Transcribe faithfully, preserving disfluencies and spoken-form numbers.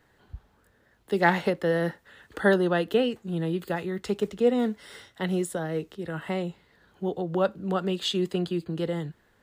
the guy at the pearly white gate, you know, you've got your ticket to get in. And he's like, you know, hey, what, what, what makes you think you can get in?